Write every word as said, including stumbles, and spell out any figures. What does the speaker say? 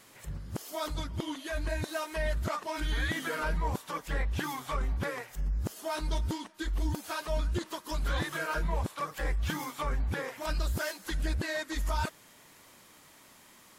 Quando il buio è nella metropoli, libera il mostro che è chiuso in te. Quando tutti puntano il dito contro, libera il mostro che è chiuso in te. Quando senti che devi fare